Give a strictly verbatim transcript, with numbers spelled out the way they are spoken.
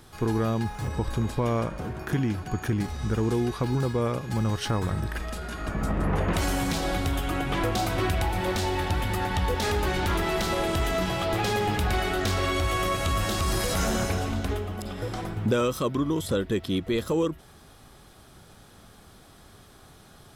پروګرام پښتونخوا کلی په کلی درورو خبرونه به منور شاه وړاندې کړي. د خبرونو سرټکی پیښور